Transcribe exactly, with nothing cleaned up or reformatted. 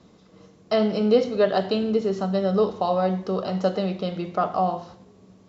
and in this regard I think this is something to look forward to and something we can be proud of